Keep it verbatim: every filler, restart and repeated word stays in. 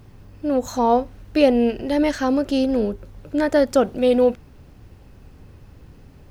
หนูขอเปลี่ยนได้ไหมคะเมื่อกี้หนูน่าจะจดเมนู